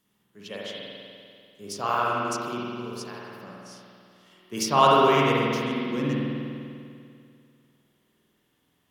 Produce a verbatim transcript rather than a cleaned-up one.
Rejection. They saw he was capable of sacrifice. They saw the way that he treated women.